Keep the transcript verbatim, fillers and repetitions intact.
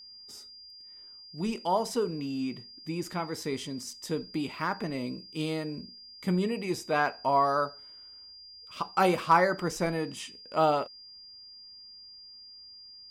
We also need these conversations to be happening in communities that are a higher percentage uh,